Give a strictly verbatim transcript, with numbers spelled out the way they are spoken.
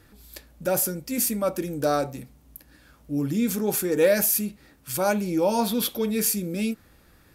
da Santíssima Trindade. O livro oferece valiosos conhecimentos